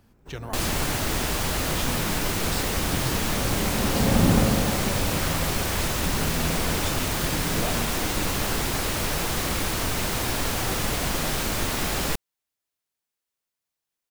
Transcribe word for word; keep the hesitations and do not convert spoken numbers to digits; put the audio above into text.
generosity.